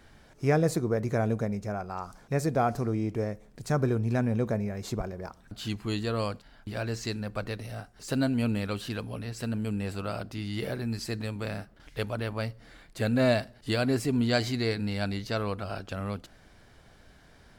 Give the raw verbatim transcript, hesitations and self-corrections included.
ရေအားလက်စစ်ကိုပဲအဓိကလောက်ကန်နေကြတာလားလက်စစ်တာထုတ်လို့ရေးအတွက်တခြားဘယ်လိုနီလန်းတွေလောက်ကန်နေတာရှိပါလဲဗျချီဖွေကြတော့ရေအားလက်စစ်နဲ့ပတ်သက်တဲ့ဟာစနစ်မျိုးနယ်လောက်ရှိတယ်ပေါ့လေစနစ်မျိုးနယ်ဆိုတာဒီရေအားလက်စစ်နဲ့ပဲလက်ပတ်တဲ့ပိုင်းဂျန်နဲ့ရေအားလက်စစ်မရရှိတဲ့နေရာတွေကြတော့ဒါကျွန်တော်တို့